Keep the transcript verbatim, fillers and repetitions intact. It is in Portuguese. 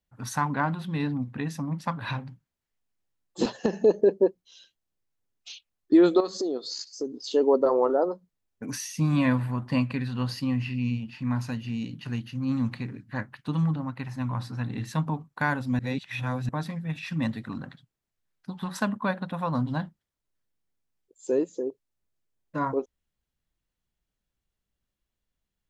Salgados mesmo, o preço é muito salgado. E os docinhos? Você chegou a dar uma olhada? Sim, eu vou ter aqueles docinhos de, de massa de, de leite ninho, que, cara, que todo mundo ama aqueles negócios ali. Eles são um pouco caros, mas aí já é quase um investimento aquilo dali. Tu, tu sabe qual é que eu tô falando, né? Sei, sei. Tá.